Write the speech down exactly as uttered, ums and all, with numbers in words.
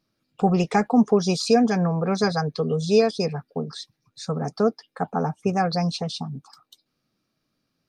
Publicà composicions en nombroses antologies i reculls, sobretot cap a la fi dels anys seixanta.